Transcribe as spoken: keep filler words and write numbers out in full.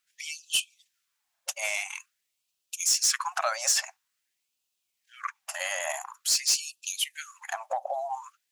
dicho eh, que sí se contradice. Eh, sí, sí, pienso que es un poco